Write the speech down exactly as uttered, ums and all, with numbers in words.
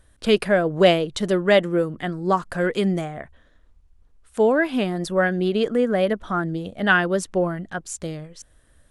Take her away to the Red Room and lock her in there." Four hands were immediately laid upon me, and I was borne upstairs.